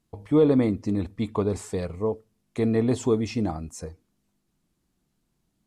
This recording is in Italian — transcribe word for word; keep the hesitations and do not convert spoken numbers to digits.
più elementi nel picco del ferro che nelle sue vicinanze.